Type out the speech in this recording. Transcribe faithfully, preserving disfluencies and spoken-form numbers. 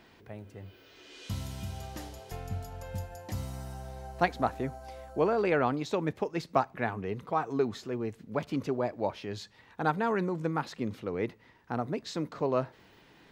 painting. Thanks, Matthew. Well, earlier on you saw me put this background in quite loosely with wet into wet washers, and I've now removed the masking fluid and I've mixed some colour